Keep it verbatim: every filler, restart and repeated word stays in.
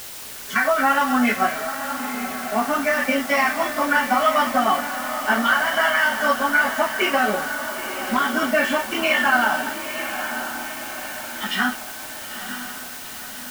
ছাগল ধরা মনে করে। বসন্তের কিন্তু এখন তোমরা দলবদ্ধ হও, আর মারা যারা আছো তোমরা শক্তি ধরো, মা দুর্গের শক্তি নিয়ে দাঁড়াও। আচ্ছা